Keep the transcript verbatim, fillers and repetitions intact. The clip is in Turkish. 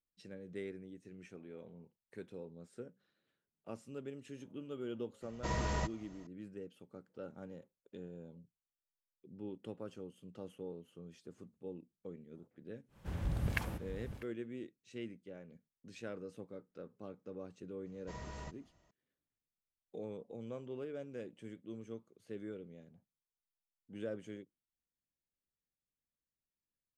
için, hani, değerini yitirmiş oluyor onun kötü olması. Aslında benim çocukluğum da böyle doksanlar çocukluğu gibiydi. Biz de hep sokakta, hani, emm, bu topaç olsun, taso olsun, işte, futbol oynuyorduk bir de. Eee, hep böyle bir şeydik yani. Dışarıda, sokakta, parkta, bahçede oynayarak geçirdik. O ondan dolayı ben de çocukluğumu çok seviyorum yani. Güzel bir çocuk